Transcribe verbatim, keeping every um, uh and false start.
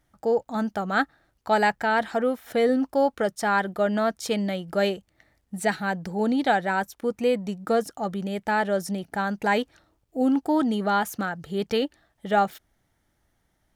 को अन्तमा, कलाकारहरू फिल्मको प्रचार गर्न चेन्नई गए, जहाँ धोनी र राजपूतले दिग्गज अभिनेता रजनीकान्तलाई उनको निवासमा भेटे र